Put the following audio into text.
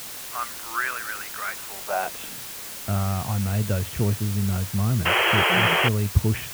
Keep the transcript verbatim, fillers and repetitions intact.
I'm really, really grateful that uh, I made those choices in those moments that actually pushed